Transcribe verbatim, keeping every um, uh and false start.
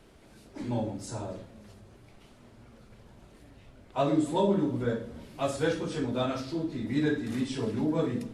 novom caru. Ali u slovu ljubve, a sve što ćemo danas čuti i vidjeti, bit će o ljubavi